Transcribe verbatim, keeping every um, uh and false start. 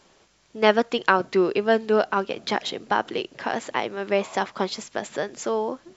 never think I'll do even though I'll get judged in public cause I'm a very self conscious person so